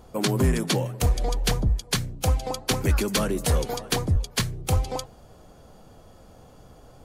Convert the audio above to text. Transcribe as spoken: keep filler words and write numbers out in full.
Vamos ver igual. Make your body talk.